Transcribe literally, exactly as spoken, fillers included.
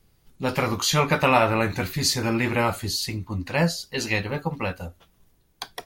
La traducció al català de la interfície del LibreOffice cinc punt tres és gairebé completa.